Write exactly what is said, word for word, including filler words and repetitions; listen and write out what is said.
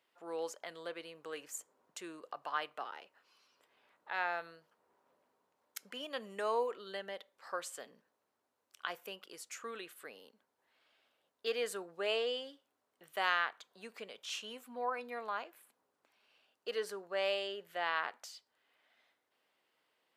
rules and limiting beliefs to abide by. Um, being a no-limit person, I think, is truly freeing. It is a way that you can achieve more in your life. It is a way that